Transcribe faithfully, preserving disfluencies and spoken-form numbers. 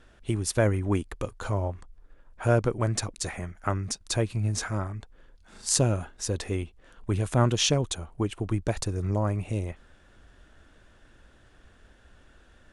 He was very weak but calm. Herbert went up to him, and, taking his hand, "Sir," said he, "we have found a shelter which will be better than lying here."